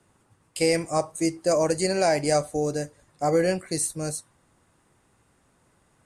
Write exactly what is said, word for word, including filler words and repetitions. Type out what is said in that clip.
came up with the original idea for the Aberdeen Christmas.